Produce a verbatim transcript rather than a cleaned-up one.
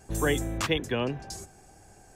spray paint gun.